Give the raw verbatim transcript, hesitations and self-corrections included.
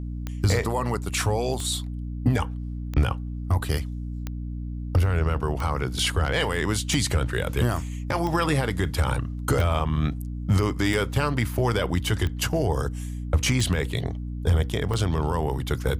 Is it, it the one with the trolls? No, no. Okay. I'm trying to remember how to describe it. Anyway, it was cheese country out there. Yeah. And we really had a good time. Good. Um, the the uh, town before that, we took a tour of cheese making. And I can't, it wasn't Monroe where we took that